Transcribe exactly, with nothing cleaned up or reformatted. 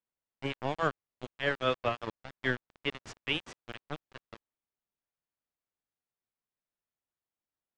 they are aware of uh, what your hidden space when it comes to them.